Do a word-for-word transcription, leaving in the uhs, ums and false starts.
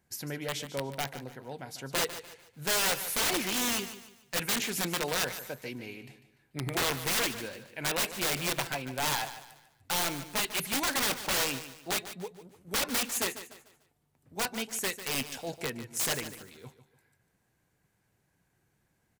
So maybe I should go back and look at Rolemaster. But the five E Adventures in Middle-earth that they made mm-hmm. were very good, and I like the idea behind that. Um, but if you were going to play, like, w- what makes it, what makes it a Tolkien setting for you?